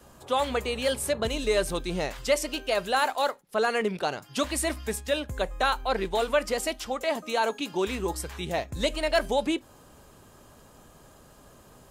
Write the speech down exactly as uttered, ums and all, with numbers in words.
Strong material से बनी layers होती हैं, जैसे कि केवलार और फलाना ढिमकाना, जो कि सिर्फ पिस्टल, कट्टा और रिवॉल्वर जैसे छोटे हथियारों की गोली रोक सकती है। लेकिन अगर वो भी